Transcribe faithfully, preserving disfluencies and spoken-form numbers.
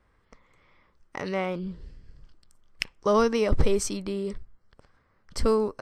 And then lower the opacity to